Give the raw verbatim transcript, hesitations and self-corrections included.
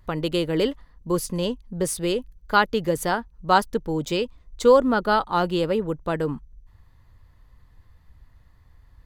பண்டிகைகளில் புஸ்னே, பிஸ்வே, காட்டி கஸா, பாஸ்து பூஜே, சோர் மகா ஆகியவை உட்படும்.